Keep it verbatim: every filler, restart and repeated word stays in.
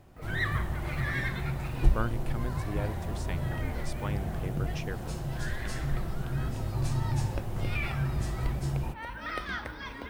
Bernie, come into the editor's sanctum, explain the paper cheerfully.